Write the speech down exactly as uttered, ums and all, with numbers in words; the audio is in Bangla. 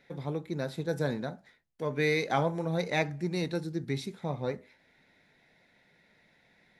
ভালো কিনা সেটা জানি না। তবে আমার মনে হয় একদিনে এটা যদি বেশি খাওয়া হয়